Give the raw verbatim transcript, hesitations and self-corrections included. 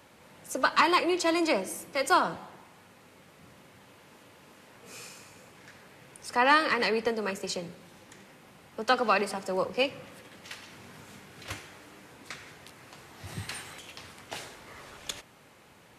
Sebab I like new challenges. That's all. Sekarang, I nak return to my station. We'll talk about this after work, okay?